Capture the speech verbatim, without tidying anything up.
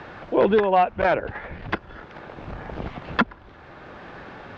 we'll do a lot better.